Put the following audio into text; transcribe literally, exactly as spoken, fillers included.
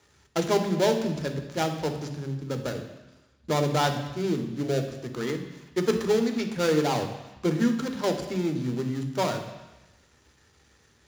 I shall be well content if Chance shall push it into the boat. Not a bad scheme, Eumolpus agreed, if it could only be carried out, but who could help seeing you when you start?